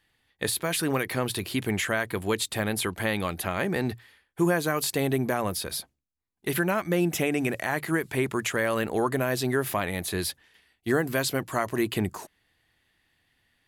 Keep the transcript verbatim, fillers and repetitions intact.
especially when it comes to keeping track of which tenants are paying on time and who has outstanding balances. If you're not maintaining an accurate paper trail and organizing your finances, your investment property can